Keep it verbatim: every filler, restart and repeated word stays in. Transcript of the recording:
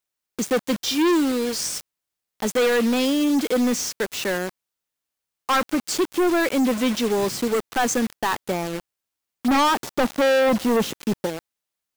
is that the Jews, as they are named in this scripture, are particular individuals who were present that day, not the whole Jewish people.